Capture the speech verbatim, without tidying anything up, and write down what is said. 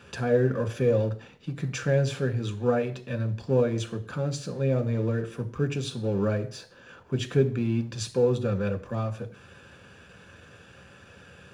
tired, or failed, he could transfer his right, and employees were constantly on the alert for purchasable rights, which could be disposed of at a profit.